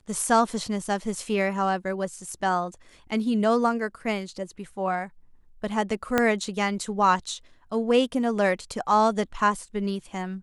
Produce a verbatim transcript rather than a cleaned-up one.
The selfishness of his fear, however, was dispelled, and he no longer cringed as before, but had the courage again to watch, awake and alert to all that passed beneath him.